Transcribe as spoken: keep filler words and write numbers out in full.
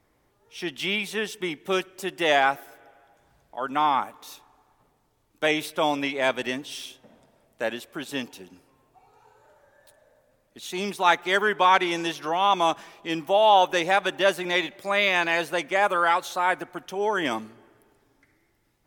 Should Jesus be put to death or not, based on the evidence that is presented? It seems like everybody in this drama involved, they have a designated plan as they gather outside the praetorium.